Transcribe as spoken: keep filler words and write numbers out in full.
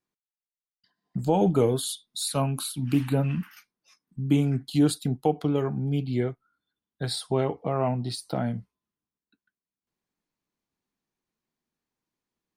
Vogel's songs began being used in popular media as well around this time.